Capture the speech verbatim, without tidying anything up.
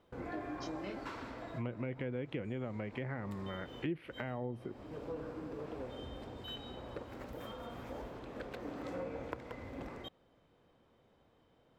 Mấy, mấy cái đấy kiểu như là mấy cái hàm if else.